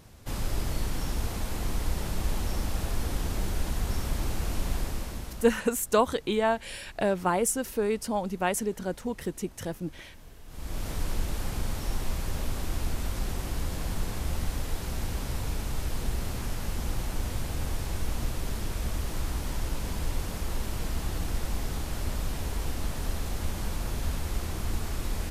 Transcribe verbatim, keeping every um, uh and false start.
Das doch eher äh, weiße Feuilleton und die weiße Literaturkritik treffen.